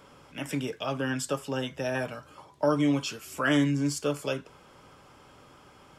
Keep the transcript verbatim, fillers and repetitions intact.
significant other and stuff like that, or arguing with your friends and stuff like that.